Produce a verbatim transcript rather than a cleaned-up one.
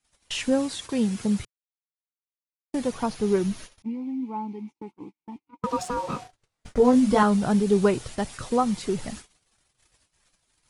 A shrill scream from Peter across the room, wheeling round in circles, that borne down under the weight that clung to him.